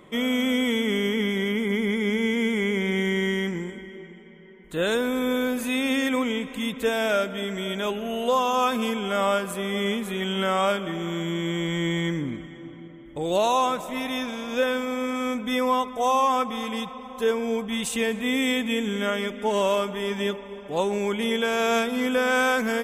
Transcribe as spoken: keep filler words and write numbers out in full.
تنزيل الكتاب من الله العزيز العليم غافر الذنب وقابل التوب شديد العقاب ذي الطول لا إله